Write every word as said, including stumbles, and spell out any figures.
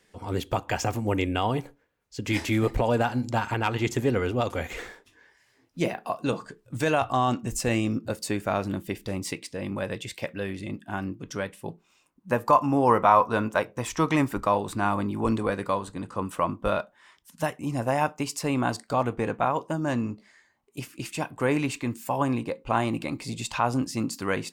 Well, this Buggas haven't won in nine. So do, do you apply that that analogy to Villa as well, Greg? Yeah, look, Villa aren't the team of two thousand fifteen sixteen where they just kept losing and were dreadful. They've got more about them. They, they're struggling for goals now, and you wonder where the goals are going to come from. But that, you know, they have this team has got a bit about them, and if if Jack Grealish can finally get playing again, because he just hasn't since the restart.